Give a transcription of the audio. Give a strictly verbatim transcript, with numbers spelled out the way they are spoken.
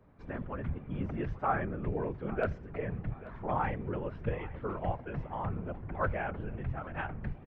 standpoint, it's the easiest time in the world to invest in prime real estate for office on the Park Avenue in Midtown Manhattan.